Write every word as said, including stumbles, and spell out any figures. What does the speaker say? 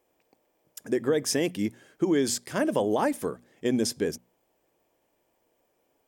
that Greg Sankey, who is kind of a lifer in this business,